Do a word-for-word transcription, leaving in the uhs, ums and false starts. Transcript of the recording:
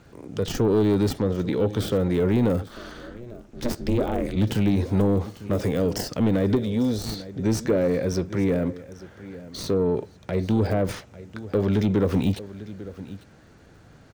that show earlier this month with the orchestra and the arena, just D I, literally no, nothing else. I mean, I did use this guy as a preamp, so I do have a little bit of an E Q.